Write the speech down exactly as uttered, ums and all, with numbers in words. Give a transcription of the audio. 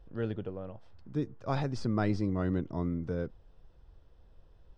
really good to learn off. The, I had this amazing moment on the